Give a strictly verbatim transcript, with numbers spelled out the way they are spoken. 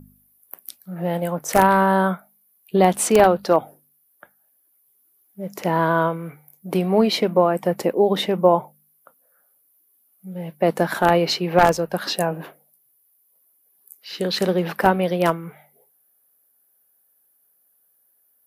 ואני רוצה להציע אותו, את הדימוי שבו, את התיאור שבו, בפתח הישיבה הזאת עכשיו. שיר של רבקה מרים.